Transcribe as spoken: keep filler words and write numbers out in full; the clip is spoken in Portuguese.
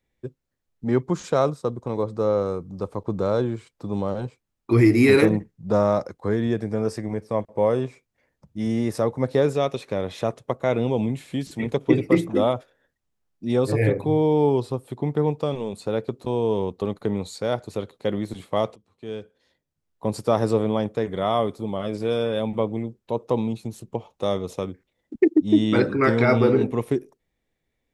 meio puxado, sabe, com o negócio da, da faculdade e tudo mais. Correria, né? Tentando dar correria, tentando dar seguimento numa pós. E sabe como é que é exatas, cara? Chato pra caramba, muito difícil, muita coisa pra estudar. E eu só É, fico, só fico me perguntando, será que eu tô, tô no caminho certo? Será que eu quero isso de fato? Porque quando você tá resolvendo lá integral e tudo mais, é, é um bagulho totalmente insuportável, sabe? parece que E não tem acaba, um, um né? profe...